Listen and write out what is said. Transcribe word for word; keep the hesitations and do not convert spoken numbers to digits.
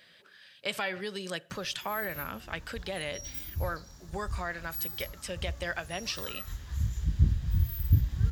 If I really like pushed hard enough, I could get it, or work hard enough to get to get there eventually.